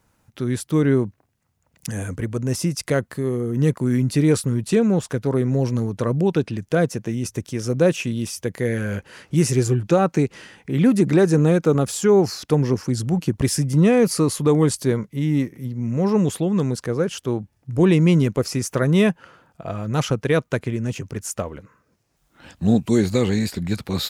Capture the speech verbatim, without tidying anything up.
эту историю преподносить как некую интересную тему, с которой можно вот работать, летать. Это есть такие задачи, есть, такая, есть результаты. И люди, глядя на это, на все в том же Фейсбуке, присоединяются с удовольствием. И, и можем условно мы сказать, что более-менее по всей стране наш отряд так или иначе представлен. Ну, то есть даже если где-то по